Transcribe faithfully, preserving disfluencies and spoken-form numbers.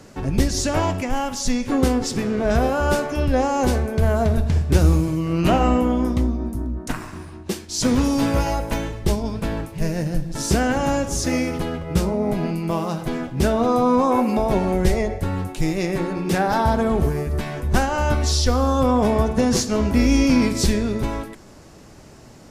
And this song of secrets be love, love, love, love, love. So I won't hesitate no more, no more. It cannot wait. I'm sure there's no need to